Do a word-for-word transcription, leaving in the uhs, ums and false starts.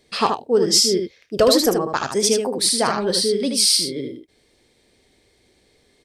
好，或者是你都是怎么把这些故事啊，或者是历史